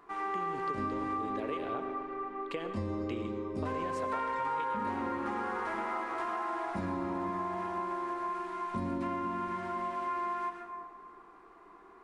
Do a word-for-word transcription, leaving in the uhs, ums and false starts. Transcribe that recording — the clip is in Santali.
ᱴᱤ ᱧᱩᱛᱩᱢ ᱫᱚ ᱦᱩᱭ ᱫᱟᱲᱮᱭᱟᱜᱼᱟ ᱠᱮᱢᱯ ᱴᱤ ᱵᱟᱨᱭᱟ ᱥᱟᱯᱟᱵ ᱠᱷᱚᱱ ᱦᱮᱡ ᱟᱠᱟᱱᱟ।